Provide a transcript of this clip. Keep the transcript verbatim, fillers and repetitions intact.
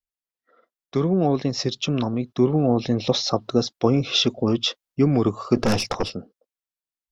Дөрвөн уулын сэржим номыг дөрвөн уулын лус савдагаас буян хишиг гуйж юм өргөхөд айлтгуулна.